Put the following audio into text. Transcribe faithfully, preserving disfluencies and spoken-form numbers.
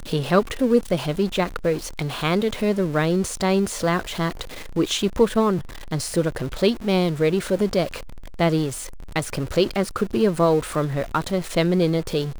He helped her with the heavy jackboots and handed her the rain-stained slouch hat, which she put on, and stood a complete man ready for the deck, that is, as complete as could be evolved from her utter femininity.